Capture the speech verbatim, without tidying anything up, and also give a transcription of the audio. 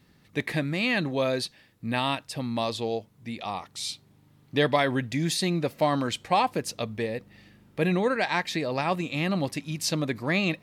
The command was not to muzzle the ox, thereby reducing the farmer's profits a bit. But in order to actually allow the animal to eat some of the grain